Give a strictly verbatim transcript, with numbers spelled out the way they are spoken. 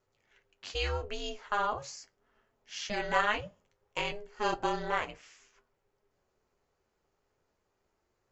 Q B House, Shilai, and Herbalife.